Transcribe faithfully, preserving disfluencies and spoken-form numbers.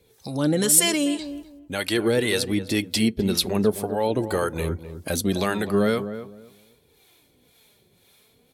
One in the city. Now get ready as we dig deep into this wonderful world of gardening as we learn to grow